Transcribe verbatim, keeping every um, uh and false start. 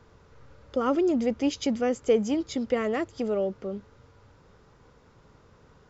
плавание две тысячи двадцать один чемпионат европы